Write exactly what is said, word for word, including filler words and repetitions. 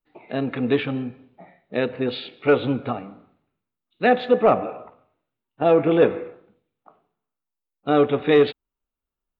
and condition at this present time. That's the problem. How to live. How to face